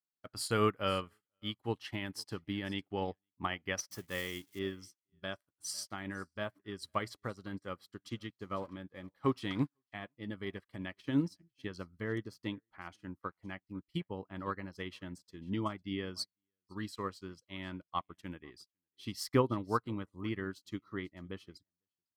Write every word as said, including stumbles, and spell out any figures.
episode of Equal Chance to Be Unequal. My guest today is Beth Steiner. Beth is Vice President of Strategic Development and Coaching at Innovative Connections. She has a very distinct passion for connecting people and organizations to new ideas, resources, and opportunities. She's skilled in working with leaders to create ambitious